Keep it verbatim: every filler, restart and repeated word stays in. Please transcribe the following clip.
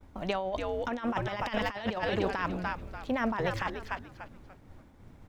เดี๋ยวเอานามบัตรไปแล้วกันนะคะแล้วเดี๋ยวไปดูตามที่นามบัตรเลยค่ะ